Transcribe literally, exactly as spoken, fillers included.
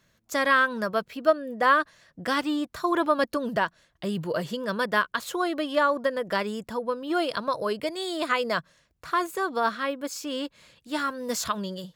ꯆꯔꯥꯡꯅꯕ ꯐꯤꯚꯝꯗ ꯒꯥꯔꯤ ꯊꯧꯔꯕ ꯃꯇꯨꯡꯗ ꯑꯩꯕꯨ ꯑꯍꯤꯡ ꯑꯃꯗ ꯑꯁꯣꯏꯕ ꯌꯥꯎꯗꯅ ꯒꯥꯔꯤ ꯊꯧꯕ ꯃꯤꯑꯣꯏ ꯑꯃ ꯑꯣꯏꯒꯅꯤ ꯍꯥꯏꯅ ꯊꯥꯖꯕ ꯍꯥꯏꯕꯁꯤ ꯌꯥꯝꯅ ꯁꯥꯎꯅꯤꯡꯢ ꯫